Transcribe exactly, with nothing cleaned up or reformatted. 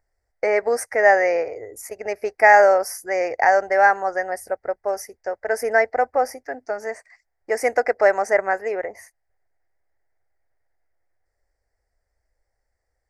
eh, búsqueda de significados de a dónde vamos, de nuestro propósito. Pero si no hay propósito, entonces yo siento que podemos ser más libres.